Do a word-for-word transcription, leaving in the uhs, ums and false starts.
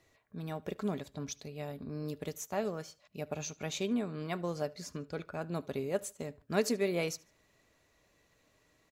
Меня упрекнули в том, что я не представилась. Я прошу прощения, у меня было записано только одно приветствие. Но теперь я из...